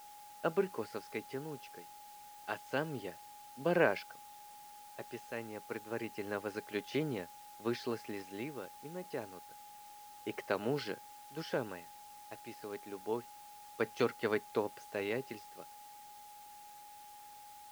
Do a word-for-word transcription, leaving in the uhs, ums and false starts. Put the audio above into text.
абрикосовской тянучкой, а сам я барашком. Описание предварительного заключения вышло слезливо и натянуто. И к тому же, душа моя, описывать любовь, подчеркивать то обстоятельство,